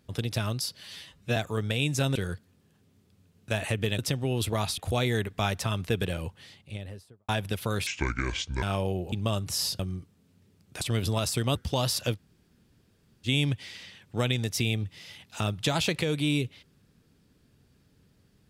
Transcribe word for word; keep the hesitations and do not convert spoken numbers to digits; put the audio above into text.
Anthony Towns, that remains on the that had been a Timberwolves roster acquired by Tom Thibodeau and has survived the first, I guess, now months. Um, that's removed in the last three months, plus a regime running the team. Um, Josh Okogie